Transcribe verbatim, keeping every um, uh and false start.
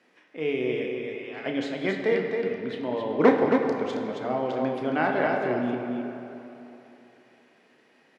Eh, al año siguiente, el mismo grupo, grupo que os acabamos de mencionar, hace un